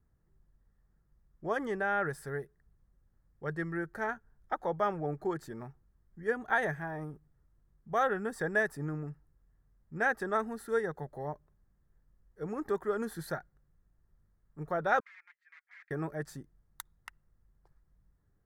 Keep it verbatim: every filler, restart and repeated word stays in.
Wɔn nyinaa resere. Wɔde mmirika akɔbam wɔn kookyi no. Wiem ayɛ hann. Bɔɔlo no hyɛ net no mu. Net no ahosuo yɛ kɔkɔɔ. Emu ntokuro no susua. Nkwadaa no gyina paake no akyi.